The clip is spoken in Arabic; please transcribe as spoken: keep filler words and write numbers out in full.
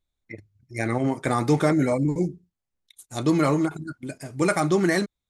يعني هم كان عندهم كمان من العلوم، عندهم من العلوم إن احنا لا، بقول لك عندهم من علم